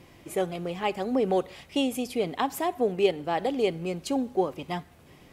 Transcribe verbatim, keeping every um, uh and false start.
giờ ngày mười hai tháng mười một khi di chuyển áp sát vùng biển và đất liền miền Trung của Việt Nam.